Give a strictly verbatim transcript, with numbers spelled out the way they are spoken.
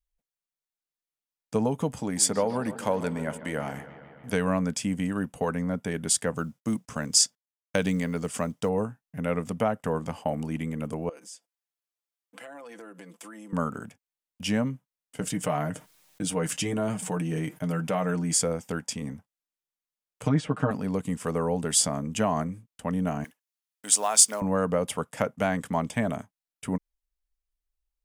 The local police had already called in the F B I. They were on the T V reporting that they had discovered boot prints heading into the front door and out of the back door of the home leading into the woods. Apparently there had been three murdered. Jim, fifty-five, his wife Gina, forty-eight, and their daughter Lisa, thirteen. Police were currently looking for their older son, John, twenty-nine, whose last known whereabouts were Cut Bank, Montana.